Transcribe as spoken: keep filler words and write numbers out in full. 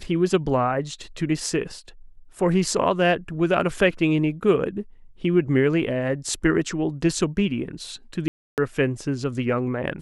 he was obliged to desist, for he saw that, without effecting any good, he would merely add spiritual disobedience to the offenses of the young man.